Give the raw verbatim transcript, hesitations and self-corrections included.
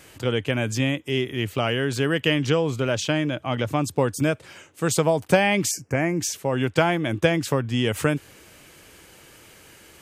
entre le Canadien et les Flyers. Eric Angels de la chaîne anglophone Sportsnet. First of all, thanks, thanks for your time and thanks for the uh, friend.